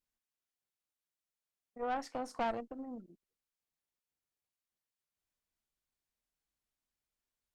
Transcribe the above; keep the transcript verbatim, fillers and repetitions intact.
Eu acho que é uns quarenta minutos.